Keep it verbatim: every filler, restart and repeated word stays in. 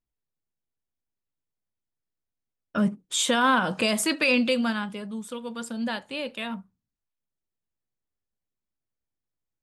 अच्छा, कैसे पेंटिंग बनाते हो? दूसरों को पसंद आती है क्या?